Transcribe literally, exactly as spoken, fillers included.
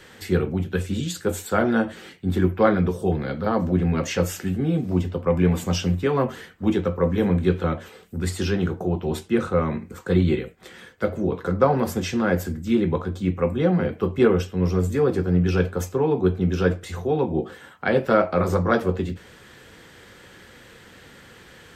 сфера, будь это физическая, социальная, интеллектуальная, духовная, да, будем мы общаться с людьми, будь это проблемы с нашим телом, будь это проблемы где-то в достижении какого-то успеха в карьере. Так вот, когда у нас начинаются где-либо какие проблемы, то первое, что нужно сделать, это не бежать к астрологу, это не бежать к психологу, а это разобрать вот эти